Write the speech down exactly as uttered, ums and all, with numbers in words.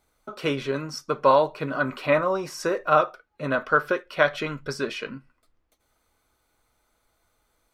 On occasions, the ball can uncannily sit up in a perfect catching position.